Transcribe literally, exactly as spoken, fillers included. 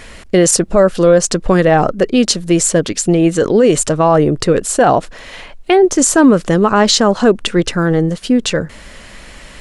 It is superfluous to point out that each of these subjects needs at least a volume to itself, and to some of them I shall hope to return in the future.